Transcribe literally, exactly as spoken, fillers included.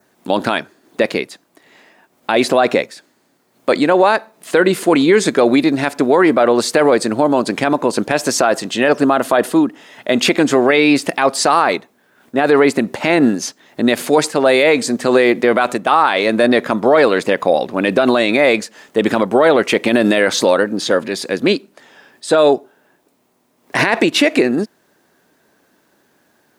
Long time, decades. I used to like eggs. But you know what? thirty, forty years ago, we didn't have to worry about all the steroids and hormones and chemicals and pesticides and genetically modified food. And chickens were raised outside. Now they're raised in pens, and they're forced to lay eggs until they, they're about to die, and then they become broilers, they're called. When they're done laying eggs, they become a broiler chicken, and they're slaughtered and served as, as meat. So happy chickens